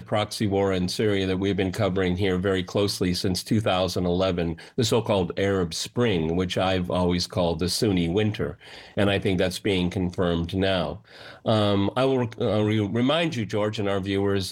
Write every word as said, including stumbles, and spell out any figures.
proxy war in Syria that we've been covering here very closely since two thousand eleven, the so-called Arab Spring, which I've always called the Sunni winter. And I think that's being confirmed now. Um, I will uh, re- remind you, George, and our viewers,